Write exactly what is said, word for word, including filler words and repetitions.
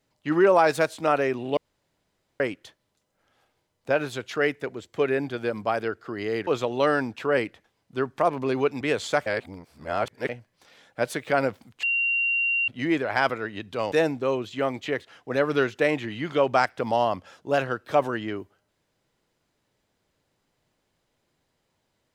You realize that's not a learned trait. That is a trait that was put into them by their Creator. If it was a learned trait, there probably wouldn't be a second. That's a kind of, you either have it or you don't. Then those young chicks, whenever there's danger, you go back to mom. Let her cover you.